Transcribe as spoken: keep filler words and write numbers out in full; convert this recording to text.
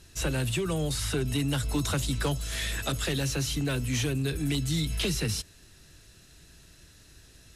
à la violence des narcotrafiquants après l'assassinat du jeune Mehdi Kessassi.